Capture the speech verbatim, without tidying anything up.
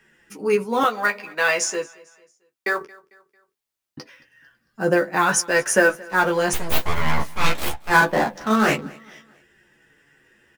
We've long recognized that there other aspects of adolescence at that time.